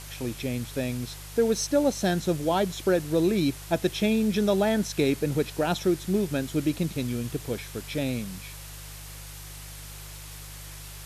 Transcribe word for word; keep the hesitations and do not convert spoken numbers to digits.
actually change things. There was still a sense of widespread relief at the change in the landscape in which grassroots movements would be continuing to push for change.